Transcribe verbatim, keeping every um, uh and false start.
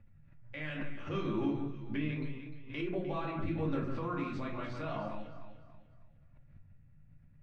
and who, being able-bodied people in their thirties like myself,